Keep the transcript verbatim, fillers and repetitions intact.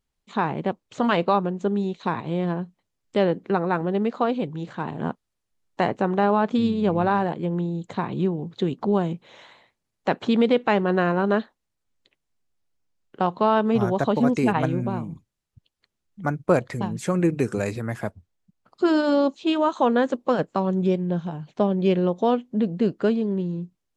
ขายแบบสมัยก่อนมันจะมีขายนะคะแต่หลังๆมันไม่ค่อยเห็นมีขายแล้วแต่จำได้ว่าที่อืเยาวราชอะมยังมีขายอยู่จุ๋ยกล้วยแต่พี่ไม่ได้ไปมานานแล้วนะเราก็ไม่รู้ว่าอ๋อแต่ปกติเขายังขายมันอยู่เปล่ามันเปิดถึงช่วงค่ะ ดึกๆเลยใช่ไหมครับคือพี่ว่าเขาน่าจะเปิดตอนเย็นนะคะตอนเย็นแล้วก็ดึกๆก็ยังมี